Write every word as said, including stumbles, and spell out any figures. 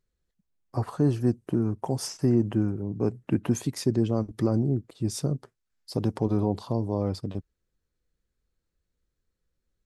Après, je vais te conseiller de, bah, de te fixer déjà un planning qui est simple. Ça dépend de ton travail, ça